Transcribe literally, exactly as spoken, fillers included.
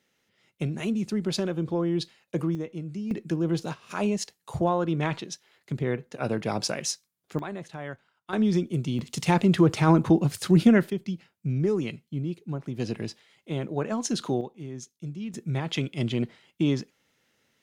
And ninety-three percent of employers agree that Indeed delivers the highest quality matches compared to other job sites. For my next hire, I'm using Indeed to tap into a talent pool of three hundred fifty million unique monthly visitors. And what else is cool is Indeed's matching engine is